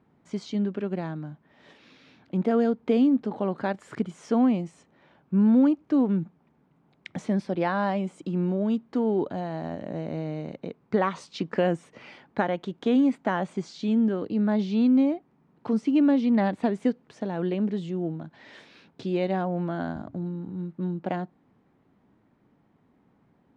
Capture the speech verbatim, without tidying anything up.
assistindo o programa. Então, eu tento colocar descrições muito sensoriais e muito uh, uh, plásticas para que quem está assistindo imagine, consiga imaginar, sabe, se eu, sei lá, eu lembro de uma, que era uma, um, um prato